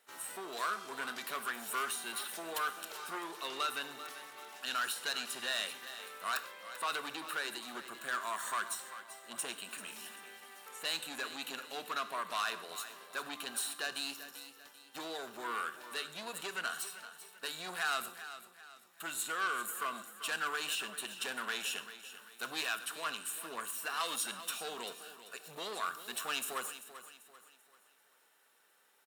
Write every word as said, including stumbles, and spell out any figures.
four. We're going to be covering verses four through eleven in our study today. All right? Father, we do pray that you would prepare our hearts in taking communion. Thank you that we can open up our Bibles, that we can study your word, that you have given us, that you have preserved from generation to generation, that we have twenty-four thousand total, more than twenty-four